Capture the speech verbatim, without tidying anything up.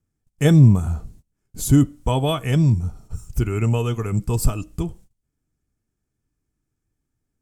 M. Suppa var M. Tror de hadde glemt å selte.